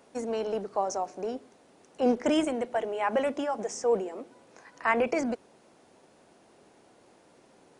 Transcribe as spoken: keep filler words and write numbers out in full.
is mainly because of the increase in the permeability of the sodium, and it is